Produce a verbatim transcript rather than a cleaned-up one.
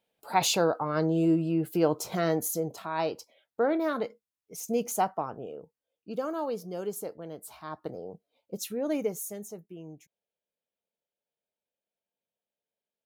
pressure on you, you feel tense and tight. Burnout sneaks up on you. You don't always notice it when it's happening. It's really this sense of being